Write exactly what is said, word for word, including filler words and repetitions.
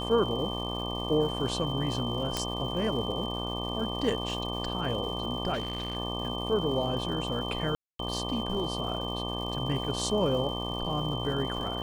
fertile, or for some reason less available, are ditched, tiled, and diked, and fertilizers are carried up steep hillsides to make a soil upon the very cracks.